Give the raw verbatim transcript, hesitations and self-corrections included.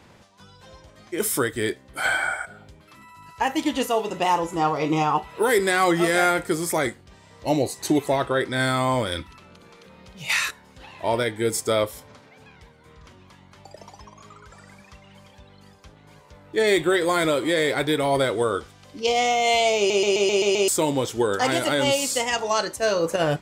Yeah, frick it. I think you're just over the battles now, right now. Right now, yeah, because okay. It's like almost two o'clock right now, and yeah, all that good stuff. Yay, great lineup. Yay, I did all that work. Yay. So much work. I guess it pays to have a lot of toads, huh?